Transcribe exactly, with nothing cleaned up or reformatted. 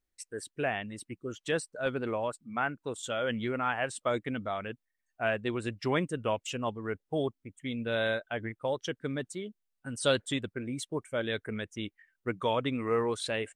this plan is because just over the last month or so, and you and I have spoken about it, uh, there was a joint adoption of a report between the Agriculture Committee and so to the Police Portfolio Committee regarding rural safety.